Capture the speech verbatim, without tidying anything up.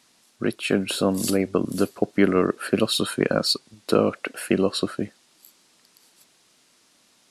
Richardson labeled the popular philosophy as "dirt philosophy".